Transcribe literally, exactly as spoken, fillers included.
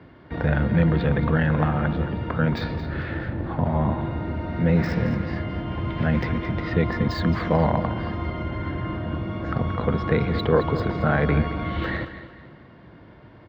The members of the Grand Lodge of Prince Hall Masons, nineteen fifty-six in Sioux Falls, South Dakota State Historical Society.